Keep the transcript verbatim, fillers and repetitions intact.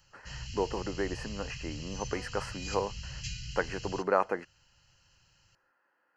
Bylo to v době, kdy jsem měl ještě jinýho pejska svýho, takže to budu brát tak,